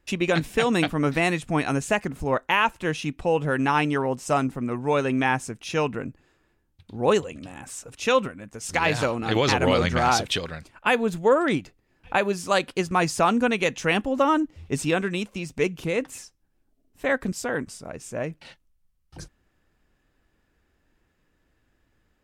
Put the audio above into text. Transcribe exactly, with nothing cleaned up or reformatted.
She began filming from a vantage point on the second floor after she pulled her nine-year-old son from the roiling mass of children. Roiling mass of children at the Sky yeah, Zone on It was Adamo a roiling Drive. mass of children. I was worried. I was like, is my son going to get trampled on? Is he underneath these big kids? Fair concerns, I say.